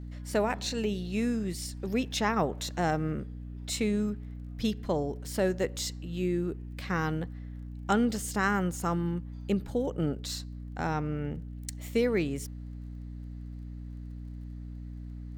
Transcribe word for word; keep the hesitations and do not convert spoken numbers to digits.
So actually use, reach out um, to people so that you can understand some important um, theories.